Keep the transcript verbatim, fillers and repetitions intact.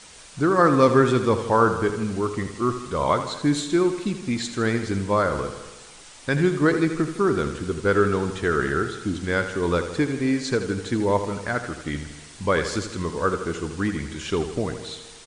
There are lovers of the hard-bitten working earth dogs who still keep these strains inviolate, and who greatly prefer them to the better-known terriers whose natural activities have been too often atrophied by a system of artificial breeding to show points.